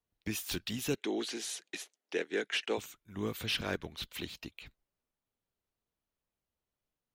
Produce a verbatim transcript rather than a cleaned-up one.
Bis zu dieser Dosis ist der Wirkstoff nur verschreibungspflichtig.